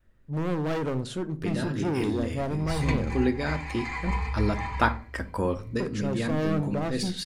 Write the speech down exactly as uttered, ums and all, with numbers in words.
Pedali e sono collegati all'attaccacorde mediante un compresso